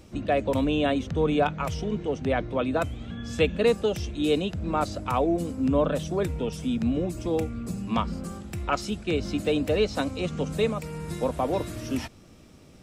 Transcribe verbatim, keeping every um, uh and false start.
Economía, historia, asuntos de actualidad, secretos y enigmas aún no resueltos y mucho más. Así que si te interesan estos temas, por favor, suscríbete.